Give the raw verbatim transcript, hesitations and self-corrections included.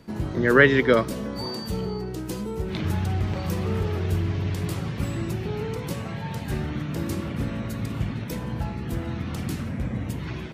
and you're ready to go.